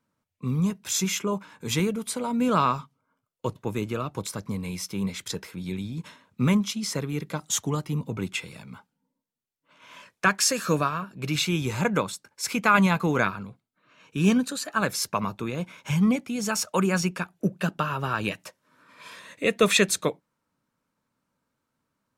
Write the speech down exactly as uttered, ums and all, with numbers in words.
Mně přišlo, že je docela milá, odpověděla podstatně nejistěji než před chvílí menší servírka s kulatým obličejem. Tak se chová, když její hrdost schytá nějakou ránu. Jen co se ale vzpamatuje, hned ji zas od jazyka ukapává jed. Je to všecko